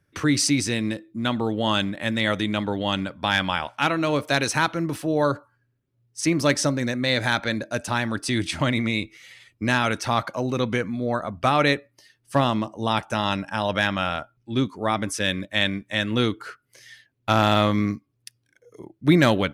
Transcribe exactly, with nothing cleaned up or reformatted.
preseason number one, and they are the number one by a mile. I don't know if that has happened before. Seems like something that may have happened a time or two. Joining me now to talk a little bit more about it from Locked On Alabama, Luke Robinson. And, and Luke, um, we know what